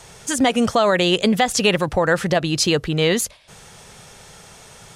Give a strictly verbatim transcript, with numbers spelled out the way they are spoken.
This is Megan Cloherty, investigative reporter for W T O P News.